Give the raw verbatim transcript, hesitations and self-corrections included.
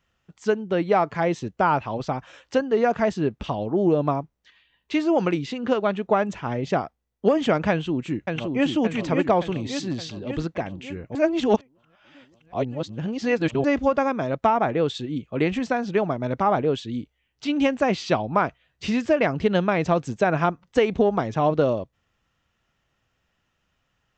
真的要开始大逃杀，真的要开始跑路了吗？其实我们理性客观去观察一下，我很喜欢看数据，看数据，因为数据才会告诉你事实，而不是感觉。我跟你说。哦，我恒生的这一波大概买了八百六十亿，哦，连续三十六买买了八百六十亿。今天在小卖，其实这两天的卖超只占了他这一波买超的